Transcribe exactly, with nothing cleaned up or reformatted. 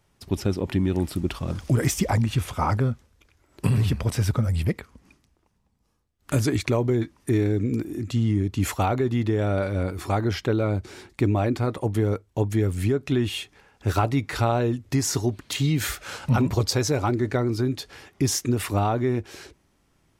Prozessoptimierung zu betreiben. Oder ist die eigentliche Frage, welche Prozesse können eigentlich weg? Also ich glaube, die die Frage, die der Fragesteller gemeint hat, ob wir ob wir wirklich radikal disruptiv mhm. an Prozesse herangegangen sind, ist eine Frage,